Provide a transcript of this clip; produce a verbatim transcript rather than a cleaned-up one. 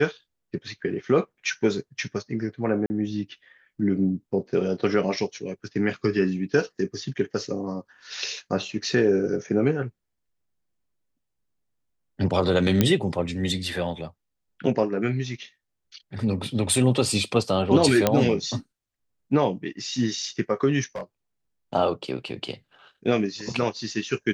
c'est possible qu'il y ait des flops. Tu poses, tu postes exactement la même musique. Le, quand t'es attendu un jour, tu l'aurais posté mercredi à dix-huit heures, c'est possible qu'elle fasse un, un succès euh, phénoménal. On parle de la même musique ou on parle d'une musique différente là? On parle de la même musique. Donc, donc selon toi, si je poste à un jour Non, mais différent, non, si, non, mais si, si t'es pas connu, je parle. ah ok, ok, ok. Non, mais si, non, si c'est sûr que